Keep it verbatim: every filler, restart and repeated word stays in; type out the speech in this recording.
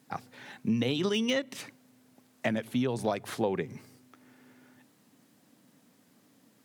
Nailing it, and it feels like floating.